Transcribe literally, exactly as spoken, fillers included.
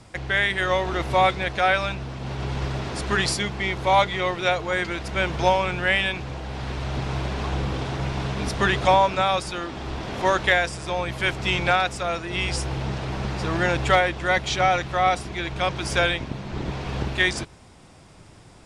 Bay here over to Fogneck Island. It's pretty soupy and foggy over that way, but it's been blowing and raining. It's pretty calm now, so the forecast is only fifteen knots out of the east. So we're going to try a direct shot across to get a compass heading in case it